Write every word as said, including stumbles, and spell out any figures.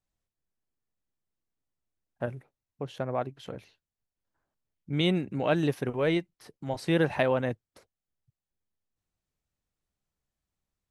حلو. خش انا بعديك بسؤالي. مين مؤلف رواية مصير الحيوانات؟